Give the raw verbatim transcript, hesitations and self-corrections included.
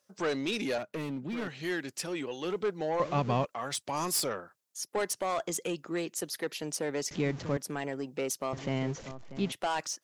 Brand Media, and we are here to tell you a little bit more about our sponsor. Sportsball is a great subscription service geared towards minor league baseball fans. Each box